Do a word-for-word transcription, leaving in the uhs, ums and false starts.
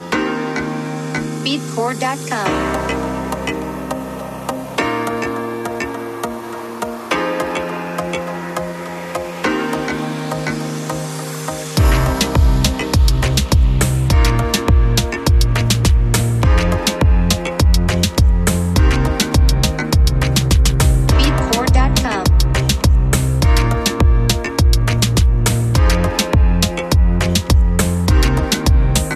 beatport dot com.